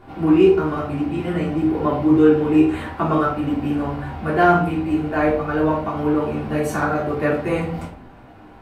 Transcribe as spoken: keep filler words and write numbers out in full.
muli ang mga Pilipino na hindi po mabudol muli ang mga Pilipino. Madam V P Inday, pangalawang Pangulong Inday Sara Duterte,